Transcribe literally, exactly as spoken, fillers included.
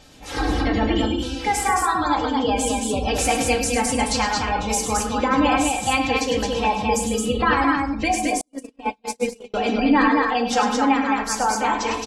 Gabi, kasama mga A B S C B N executives na sina Channel Head Miz Connie Idanes, Entertainment Head Miz Liz Gitan, Business Head Miz Rodrigo Enrinan, and John Manahan of Star Magic.